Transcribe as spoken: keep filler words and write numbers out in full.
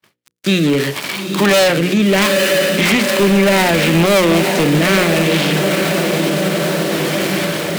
Tire, couleur lilas, jusqu'au nuage monte, nage.